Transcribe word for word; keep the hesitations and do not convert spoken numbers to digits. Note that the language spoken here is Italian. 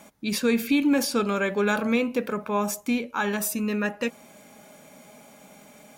I suoi film sono regolarmente proposti alla Cinémathèque.